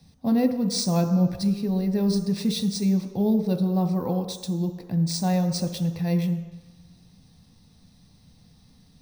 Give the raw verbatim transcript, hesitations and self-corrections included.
On Edward's side, more particularly, there was a deficiency of all that a lover ought to look and say on such an occasion.